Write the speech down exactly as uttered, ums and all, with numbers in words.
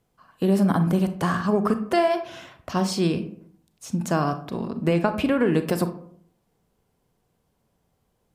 이래서는 안 되겠다 하고 그때 다시 진짜 또 내가 필요를 느껴서